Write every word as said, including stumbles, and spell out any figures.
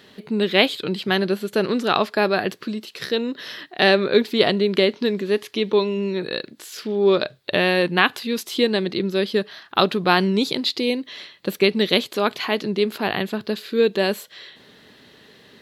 Recht, und ich meine, das ist dann unsere Aufgabe als Politikerin, ähm, irgendwie an den geltenden Gesetzgebungen äh, zu äh, nachzujustieren, damit eben solche Autobahnen nicht entstehen. Das geltende Recht sorgt halt in dem Fall einfach dafür, dass